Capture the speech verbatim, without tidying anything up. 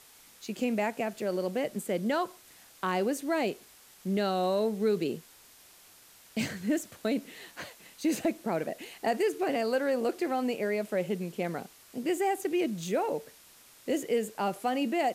She came back after a little bit and said, nope, I was right. No Ruby. At this point, she was like proud of it. At this point, I literally looked around the area for a hidden camera. Like, this has to be a joke. This is a funny bit.